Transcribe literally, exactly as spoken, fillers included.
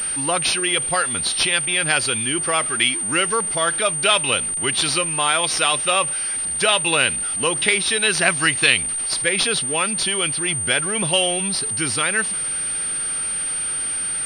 Luxury Apartments. Champion has a new property, River Park of Dublin, which is a mile south of Dublin. Location is everything. Spacious one, two, and three bedroom homes, designer